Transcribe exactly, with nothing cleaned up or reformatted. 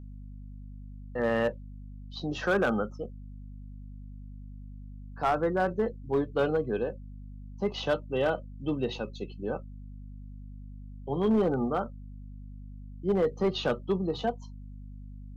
Ee, şimdi şöyle anlatayım. Kahvelerde boyutlarına göre tek shot veya duble shot çekiliyor. Onun yanında yine tek shot, duble shot